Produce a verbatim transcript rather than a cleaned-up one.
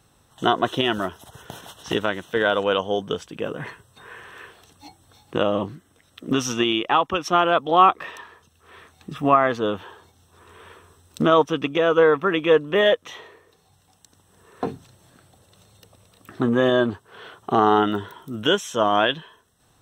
not my camera. See if I can figure out a way to hold this together. So this is the output side of that block. These wires have melted together a pretty good bit. And then on this side,